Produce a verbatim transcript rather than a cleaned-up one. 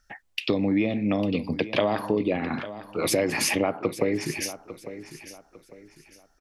todo muy bien, ¿no? Ya encontré trabajo, ya, o sea, desde hace rato, pues,